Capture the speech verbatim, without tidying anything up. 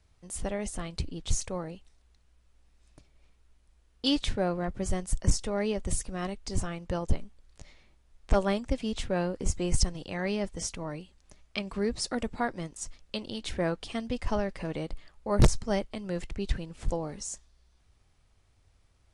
that are assigned to each story. Each row represents a story of the schematic design building. The length of each row is based on the area of the story, and groups or departments in each row can be color-coded or split and moved between floors.